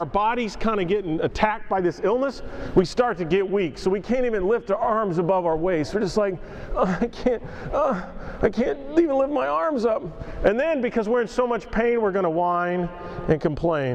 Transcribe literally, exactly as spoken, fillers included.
our body's kind of getting attacked by this illness, we start to get weak. So we can't even lift our arms above our waist. We're just like, oh, I can't, oh, I can't even lift my arms up. And then because we're in so much pain, we're going to whine and complain.